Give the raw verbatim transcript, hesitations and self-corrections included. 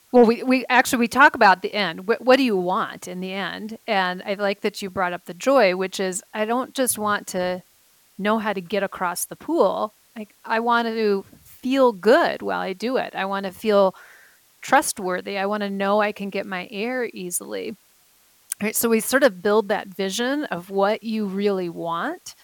Well, we, we actually, we talk about the end. What, what do you want in the end? And I like that you brought up the joy, which is, I don't just want to know how to get across the pool. Like, I want to feel good while I do it. I want to feel trustworthy. I want to know I can get my air easily. All right, so we sort of build that vision of what you really want.